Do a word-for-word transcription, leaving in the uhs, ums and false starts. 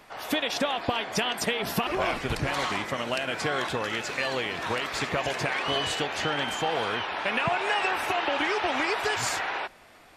Finished off by Dante Fowler. After the penalty from Atlanta territory, it's Elliott. Breaks a couple tackles, still turning forward. And now another fumble. Do you believe this?